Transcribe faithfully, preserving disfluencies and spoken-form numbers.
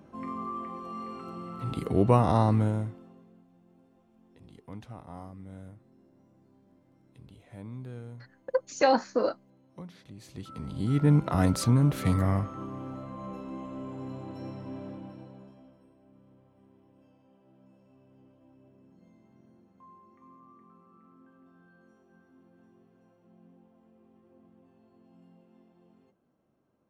in die Oberarme, in die Unterarme, in die Hände und schließlich in jeden einzelnen Finger.